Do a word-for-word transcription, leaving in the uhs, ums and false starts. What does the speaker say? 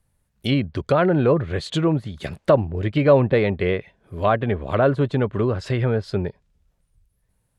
ఈ దుకాణంలో rest rooms ఎంత మురికిగా ఉంటాయంటే, వాటిని వాడాల్సి వచ్చినప్పుడు అసహ్యం వేస్తుంది.